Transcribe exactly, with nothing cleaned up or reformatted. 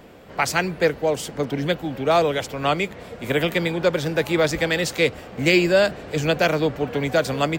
passant per qual, pel turisme cultural, el gastronòmic, i crec que el que hem vingut a presentar aquí bàsicament és que Lleida és una terra d'oportunitats en l'àmbit